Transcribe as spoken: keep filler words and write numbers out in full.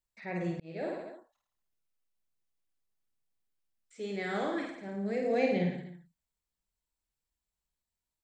¿Jardinero? Sí, no, está muy buena.